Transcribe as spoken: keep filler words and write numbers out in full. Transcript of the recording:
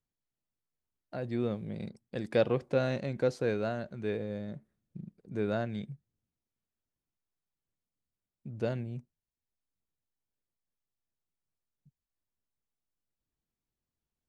Ayúdame. El carro está en casa de, Da- de, de Dani. Dani.